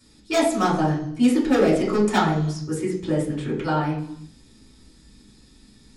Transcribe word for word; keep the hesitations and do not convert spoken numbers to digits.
"Yes, mother, these are poetical times," was his pleasant reply.